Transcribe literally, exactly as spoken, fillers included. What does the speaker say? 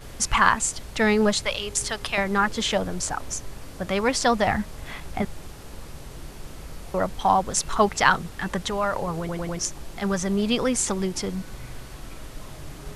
passed, during which the apes took care not to show themselves, but they were still there, and a paw was poked out at the door or windows, and was immediately saluted